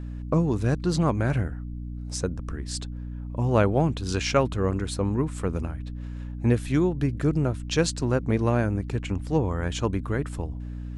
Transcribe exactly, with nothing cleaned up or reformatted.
"Oh, that does not matter," said the priest. "All I want is a shelter under some roof for the night, and if you will be good enough just to let me lie on the kitchen floor, I shall be grateful."